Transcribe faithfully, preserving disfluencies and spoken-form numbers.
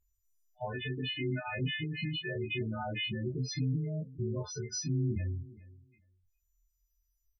Heute bestehen einschließlich der Regionalschnellbuslinie nur noch sechs Linien.